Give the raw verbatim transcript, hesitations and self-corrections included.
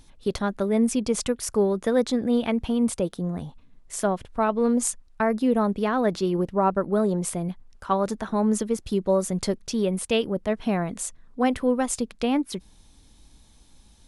He taught the Lindsay District School diligently and painstakingly, solved problems, argued on theology with Robert Williamson, called at the homes of his pupils and took tea in state with their parents, went to a rustic dance